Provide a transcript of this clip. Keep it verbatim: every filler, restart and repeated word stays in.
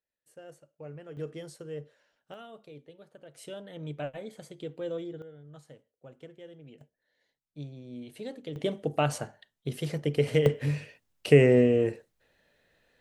Quizás, o al menos yo pienso de, ah, ok, tengo esta atracción en mi país, así que puedo ir, no sé, cualquier día de mi vida. Y fíjate que el tiempo pasa, y fíjate que, que